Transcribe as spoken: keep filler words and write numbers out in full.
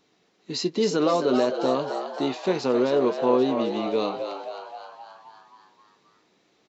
If cities allow the latter, the effects on rent will probably be bigger.